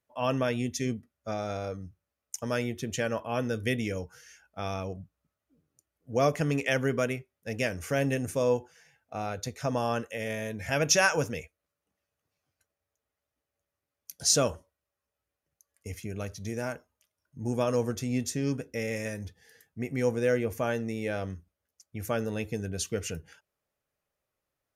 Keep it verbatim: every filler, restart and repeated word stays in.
on my YouTube, um, on my YouTube channel, on the video, uh, welcoming everybody, again, friend info, uh, to come on and have a chat with me. So if you'd like to do that, move on over to YouTube and meet me over there. You'll find the, um, you find the link in the description.